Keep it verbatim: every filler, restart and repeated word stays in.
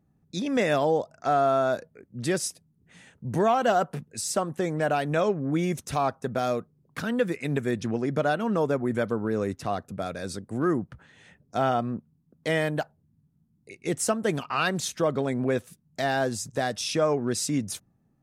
email uh, just brought up something that I know we've talked about kind of individually, but I don't know that we've ever really talked about as a group. Um, and it's something I'm struggling with as that show recedes